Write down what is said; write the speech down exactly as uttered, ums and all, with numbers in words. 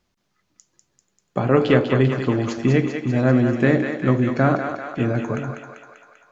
Parrokia politiko guztiek daramaite logika hedakorra.